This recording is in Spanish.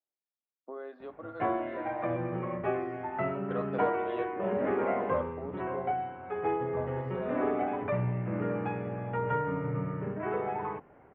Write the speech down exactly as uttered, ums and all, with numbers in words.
Pues yo preferiría, creo que dormir, ¿no? En un lugar público, aunque sea